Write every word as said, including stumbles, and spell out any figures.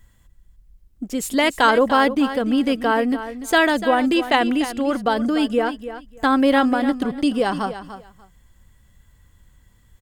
जिसलै कारोबार दी कमी दे कारण साढ़ा गुआंढी फैमली स्टोर बंद होई गेआ तां मेरा मन त्रुट्टी गेआ हा।